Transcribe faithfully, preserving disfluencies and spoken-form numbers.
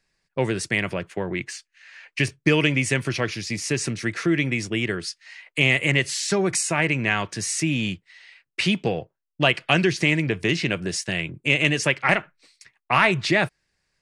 over the span of like four weeks. Just building these infrastructures, these systems, recruiting these leaders. And, and it's so exciting now to see people like understanding the vision of this thing. And, and it's like, I don't, I, Jeff,